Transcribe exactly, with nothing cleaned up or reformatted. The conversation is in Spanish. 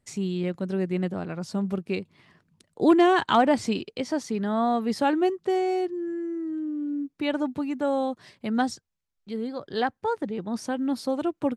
Sí, yo encuentro que tiene toda la razón porque una, ahora sí, es así, ¿no? Visualmente mm, pierdo un poquito, es más, yo digo, la podremos usar nosotros por